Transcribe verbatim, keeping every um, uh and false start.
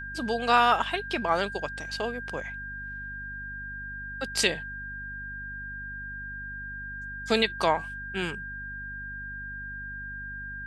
그래서 뭔가 할 게 많을 것 같아, 서귀포에. 그치? 그니까, 응.